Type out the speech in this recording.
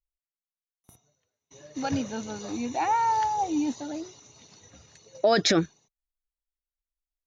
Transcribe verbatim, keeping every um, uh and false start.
Bonitos los de ¡ay! Yo estaba ahí. Ocho.